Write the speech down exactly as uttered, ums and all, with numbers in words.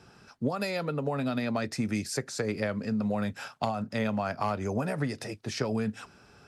one a m in the morning on A M I T V, six a m in the morning on A M I Audio. Whenever you take the show in,